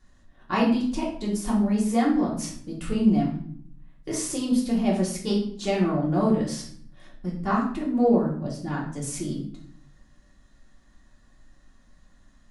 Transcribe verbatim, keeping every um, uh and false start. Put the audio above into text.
I detected some resemblance between them. This seems to have escaped general notice, but Doctor Moore was not deceived.